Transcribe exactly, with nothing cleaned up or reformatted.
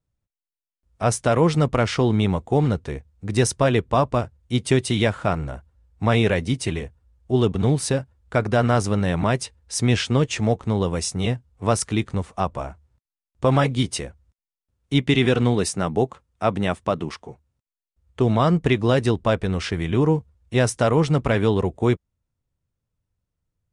Осторожно прошел мимо комнаты, где спали папа и тетя Яханна, мои родители, улыбнулся, когда названная мать смешно чмокнула во сне, воскликнув: «Апа, помогите!» и перевернулась на бок, обняв подушку. Туман пригладил папину шевелюру и осторожно провел рукой